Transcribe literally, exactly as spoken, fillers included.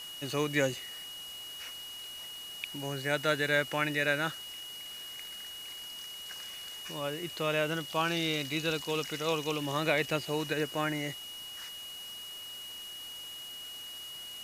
Saudi आज बहुत ज़्यादा जरा है पानी जरा है ना इतों वाले पानी डीजल को पेट्रोल को महंगा इतना सऊदी पानी है।